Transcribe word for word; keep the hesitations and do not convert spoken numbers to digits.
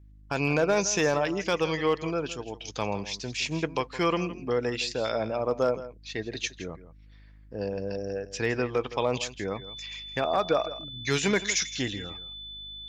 Hani nedense yani ilk adamı gördüğümde de çok oturtamamıştım. Şimdi bakıyorum böyle işte yani arada şeyleri çıkıyor. Ee, trailerları falan çıkıyor. Ya abi gözüme küçük geliyor.